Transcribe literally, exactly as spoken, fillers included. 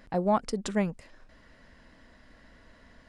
I want to drink.